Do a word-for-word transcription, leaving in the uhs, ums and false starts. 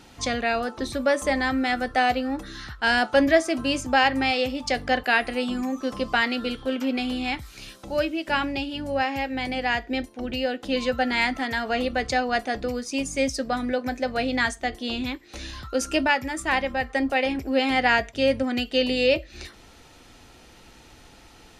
चल रहा हो। तो सुबह से ना मैं बता रही हूँ पंद्रह से बीस बार मैं यही चक्कर काट रही हूँ, क्योंकि पानी बिल्कुल भी नहीं है, कोई भी काम नहीं हुआ है। मैंने रात में पूरी और खीर जो बनाया था ना वही बचा हुआ था, तो उसी से सुबह हम लोग मतलब वही नाश्ता किए हैं। उसके बाद ना सारे बर्तन पड़े हुए हैं रात के धोने के लिए।